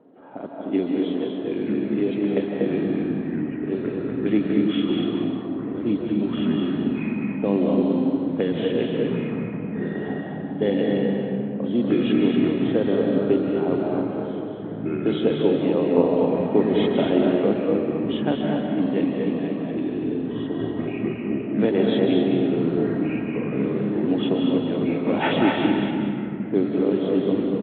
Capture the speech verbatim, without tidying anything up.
Hat ihr Städten, ihr Städten, Rikischu, Ritmuschu, Dallam, Perseket, de az időskorú szerelmbénállat összefogja a korosztályokat, és hát hát mindenkinek szól. Vereszkény, Moszongatyai városi földrajzban